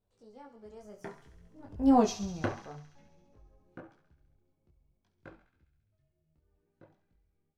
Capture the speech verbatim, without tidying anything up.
Я буду резать не очень мелко.